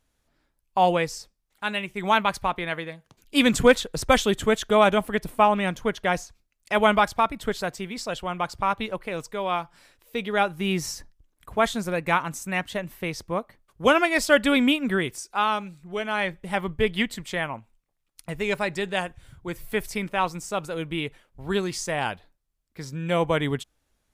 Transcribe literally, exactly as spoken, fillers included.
Always. On anything. Winebox Poppy and everything. Even Twitch, especially Twitch. Go, uh, don't forget to follow me on Twitch, guys. At Winebox Poppy, twitch.tv slash Winebox Poppy. Okay, let's go uh, figure out these questions that I got on Snapchat and Facebook. When am I going to start doing meet and greets? Um, when I have a big YouTube channel. I think if I did that with fifteen thousand subs, that would be really sad. Because nobody would...